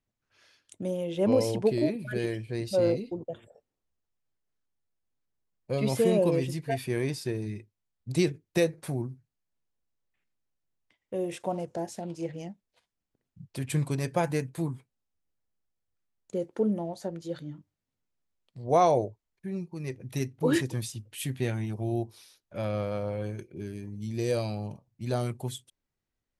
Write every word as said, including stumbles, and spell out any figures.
Mais j'aime aussi Oh, ok, beaucoup je moi, les vais, je vais films euh, essayer. bouleversants. Euh, Tu mon film sais, euh, je comédie sais pas, préféré, c'est Dead- Deadpool. euh, je connais pas, ça me dit rien. Tu, tu ne connais pas Deadpool? Deadpool, non, ça me dit rien. Waouh! Tu ne connais pas. Deadpool, c'est un si- super-héros. Euh, euh, il est en, il a un costume.